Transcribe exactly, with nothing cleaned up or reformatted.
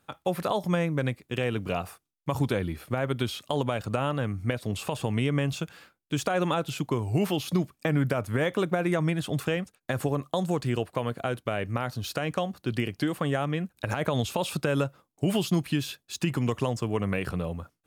over het algemeen ben ik redelijk braaf. Maar goed, Elif, wij hebben het dus allebei gedaan en met ons vast wel meer mensen. Dus tijd om uit te zoeken hoeveel snoep er nu daadwerkelijk bij de Jamin is ontvreemd. En voor een antwoord hierop kwam ik uit bij Maarten Steinkamp, de directeur van Jamin. En hij kan ons vast vertellen hoeveel snoepjes stiekem door klanten worden meegenomen.